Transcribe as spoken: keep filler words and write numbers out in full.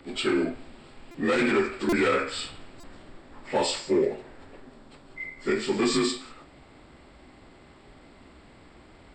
to negative three x plus four. Okay, so this is